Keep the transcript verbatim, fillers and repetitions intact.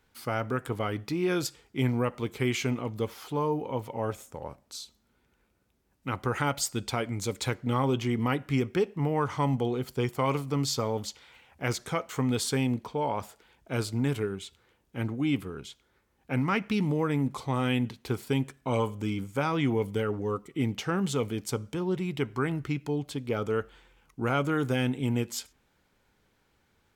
fabric of ideas in replication of the flow of our thoughts. Now, perhaps the titans of technology might be a bit more humble if they thought of themselves as cut from the same cloth as knitters and weavers, and might be more inclined to think of the value of their work in terms of its ability to bring people together rather than in its